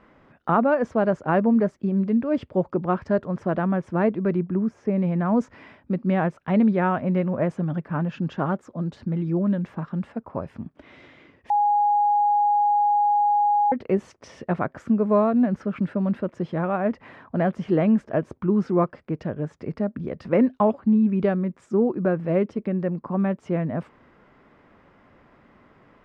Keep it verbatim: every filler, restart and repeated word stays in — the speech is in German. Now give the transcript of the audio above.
Aber es war das Album, das ihm den Durchbruch gebracht hat, und zwar damals weit über die Blues-Szene hinaus, mit mehr als einem Jahr in den U S-amerikanischen Charts und millionenfachen Verkäufen. Ist erwachsen geworden, inzwischen fünfundvierzig Jahre alt, und er hat sich längst als Blues-Rock-Gitarrist etabliert, wenn auch nie wieder mit so überwältigendem kommerziellen Erfolg.